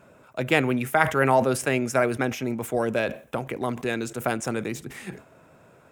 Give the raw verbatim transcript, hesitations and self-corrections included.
again, when you factor in all those things that I was mentioning before that don't get lumped in as defense entities,